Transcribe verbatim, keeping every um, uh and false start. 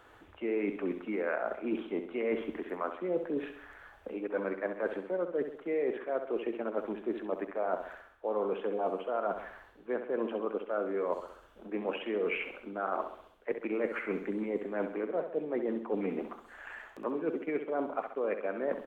και η Τουρκία είχε και έχει τη σημασία της για τα αμερικανικά συμφέροντα και εσχάτως έχει αναβαθμιστεί σημαντικά ο ρόλος της Ελλάδος. Άρα δεν θέλουν σε αυτό το στάδιο δημοσίως να επιλέξουν τη μία ή την άλλη πλευρά, θέλουν ένα γενικό μήνυμα. Νομίζω ότι ο κ. Τραμπ αυτό έκανε.